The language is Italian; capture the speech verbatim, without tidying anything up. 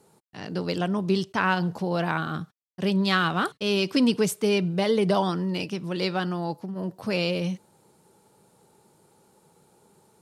eh, dove la nobiltà ancora regnava, e quindi queste belle donne che volevano comunque